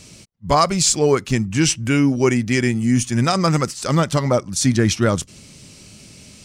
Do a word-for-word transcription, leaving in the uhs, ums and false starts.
Bobby Slowik can just do what he did in Houston. And I'm not talking about, I'm not talking about C J Stroud's